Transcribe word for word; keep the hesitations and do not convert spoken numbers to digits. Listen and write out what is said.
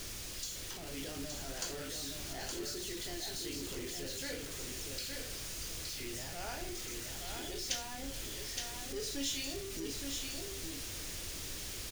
Uh, we don't know how that works. That loosens your tension so you can pull your fist through. Do that side, do that side, this side, this side. This machine, this machine.